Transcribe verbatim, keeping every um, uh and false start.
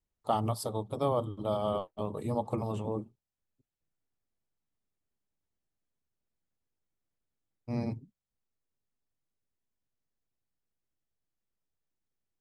عن نفسك وكده ولا يومك كله مشغول؟ مم.